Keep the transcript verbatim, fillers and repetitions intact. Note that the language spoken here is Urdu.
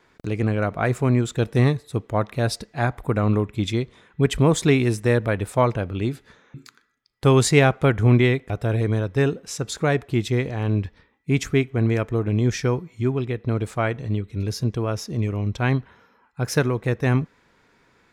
لیکن اگر آپ آئی فون یوز کرتے ہیں تو پوڈ کاسٹ ایپ کو ڈاؤن لوڈ کیجیے، وچ mostly is there by default I believe. تو اسی ایپ پر ڈھونڈیے آتا رہے میرا دل، سبسکرائب کیجیے، and H week when we upload a new show you will get notified and you can listen to us in your own time. اکثر لوگ کہتے ہیں ہم